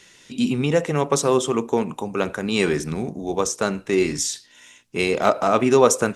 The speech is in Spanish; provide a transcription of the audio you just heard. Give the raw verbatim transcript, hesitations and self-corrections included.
Y, y mira que no ha pasado solo con, con Blancanieves, ¿no? Hubo bastantes, eh, ha, ha habido bastantes